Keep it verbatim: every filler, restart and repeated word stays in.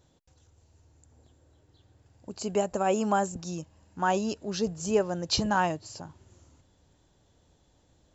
у тебя твои мозги мои уже девы начинаются